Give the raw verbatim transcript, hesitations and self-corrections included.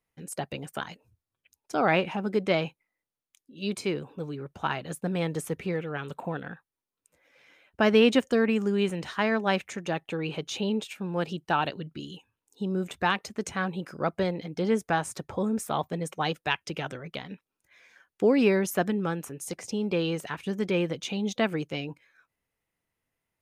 and stepping aside. "It's all right. Have a good day." "You too," Louis replied as the man disappeared around the corner. By the age of thirty, Louis's entire life trajectory had changed from what he thought it would be. He moved back to the town he grew up in and did his best to pull himself and his life back together again. Four years, seven months, and sixteen days after the day that changed everything,